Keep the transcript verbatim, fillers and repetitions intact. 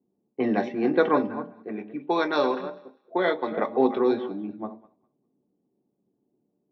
En la siguiente ronda, el equipo ganador juega contra otro de su misma.